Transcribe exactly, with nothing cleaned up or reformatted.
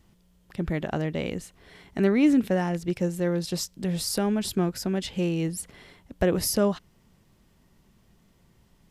compared to other days. And the reason for that is because there was just, there's so much smoke, so much haze, but it was so